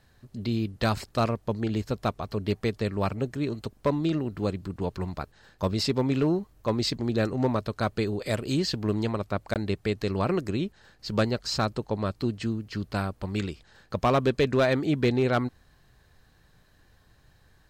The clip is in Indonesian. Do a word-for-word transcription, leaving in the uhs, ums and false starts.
di daftar pemilih tetap atau D P T luar negeri untuk pemilu dua ribu dua puluh empat. Komisi Pemilu, Komisi Pemilihan Umum atau K P U R I sebelumnya menetapkan D P T luar negeri sebanyak satu koma tujuh juta pemilih. Kepala B P dua M I Beni Ram